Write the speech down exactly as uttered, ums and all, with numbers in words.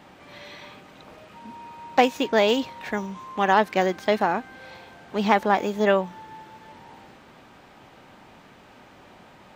Basically, from what I've gathered so far, we have like these little